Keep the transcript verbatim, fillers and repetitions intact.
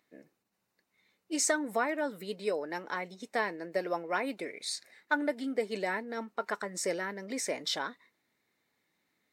Isang viral video ng alitan ng dalawang riders ang naging dahilan ng pagkakansela ng lisensya